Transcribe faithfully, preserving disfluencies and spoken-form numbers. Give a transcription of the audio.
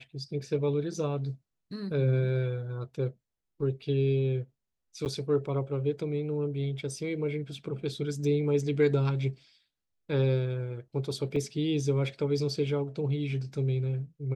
que isso tem que ser valorizado. Uhum. É, até porque, se você for parar para ver também num ambiente assim, eu imagino que os professores deem mais liberdade é, quanto à sua pesquisa. Eu acho que talvez não seja algo tão rígido também, né?